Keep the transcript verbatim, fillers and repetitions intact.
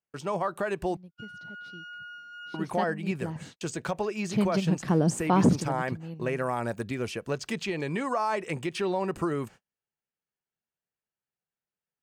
There's no hard credit pull required either. Just a couple of easy questions, save you some time later on at the dealership. Let's get you in a new ride and get your loan approved.